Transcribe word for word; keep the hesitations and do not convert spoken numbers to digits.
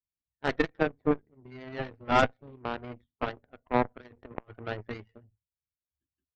Agriculture in the area is largely managed by a cooperative organization.